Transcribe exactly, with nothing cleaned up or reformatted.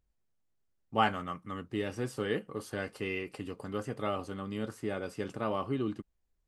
Bueno, no, no me pidas eso, ¿eh? O sea, que, que yo cuando hacía trabajos en la universidad hacía el trabajo y lo último